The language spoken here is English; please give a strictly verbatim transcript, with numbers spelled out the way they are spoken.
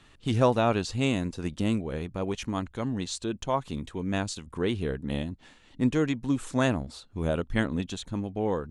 He held out his hand to the gangway by which Montgomery stood talking to a massive gray-haired man in dirty blue flannels who had apparently just come aboard.